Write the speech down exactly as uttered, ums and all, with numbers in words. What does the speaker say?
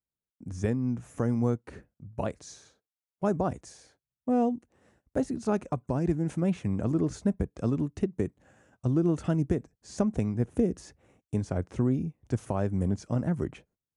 Zen Framework Bytes. Why bytes? Well, basically it's like a byte of information, a little snippet, a little tidbit, a little tiny bit, something that fits inside three to five minutes on average.